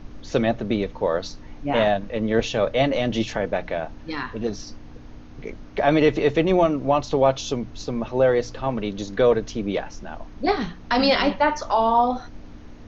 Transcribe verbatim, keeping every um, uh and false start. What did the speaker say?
Samantha Bee, of course, yeah. and, and your show, and Angie Tribeca. Yeah. It is, I mean, if, if anyone wants to watch some, some hilarious comedy, just go to T B S now. Yeah. I mean, I, that's all